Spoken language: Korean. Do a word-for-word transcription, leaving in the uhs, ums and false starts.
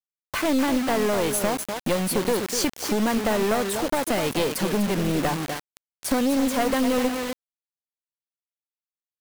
팔만 달러에서 연소득 십구만 달러 초과자에게 적용됩니다. 전인 자유당 연립